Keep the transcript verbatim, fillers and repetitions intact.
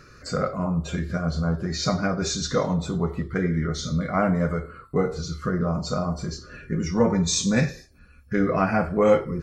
uh, on two thousand A D. Somehow this has got onto Wikipedia or something. I only ever worked as a freelance artist. It was Robin Smith, who I have worked with